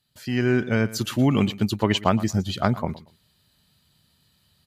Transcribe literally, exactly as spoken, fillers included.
viel äh, zu tun und ich bin super gespannt, wie es natürlich ankommt.